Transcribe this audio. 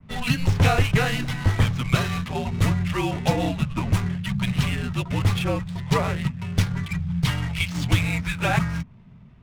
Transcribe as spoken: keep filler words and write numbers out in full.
Yippee-ki-yay, it's a man called Woodrow all alone. You can hear the woodchucks cry. He swings his axe